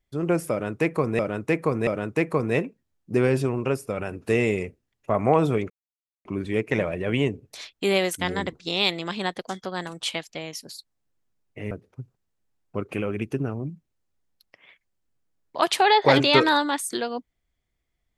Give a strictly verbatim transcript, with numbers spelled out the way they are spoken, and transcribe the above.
Es un restaurante con él, restaurante con él, restaurante con él, debe ser un restaurante famoso, inclusive que le vaya bien. Y debes ganar Muy- bien. Imagínate cuánto gana un chef de esos. eh, porque lo griten a uno. Ocho horas al día ¿Cuánto? nada más. Luego.